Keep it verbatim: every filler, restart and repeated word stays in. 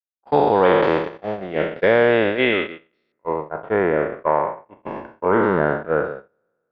core only a very weak or material form originated